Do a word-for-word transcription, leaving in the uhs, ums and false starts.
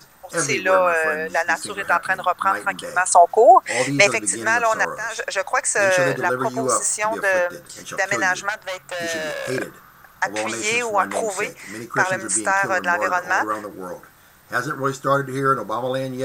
C'est là, euh, la nature est en train de reprendre tranquillement son cours. Mais effectivement, là, on attend. Je, je crois que ce, la proposition de, d'aménagement devait être euh, appuyée ou approuvée par le ministère de l'Environnement.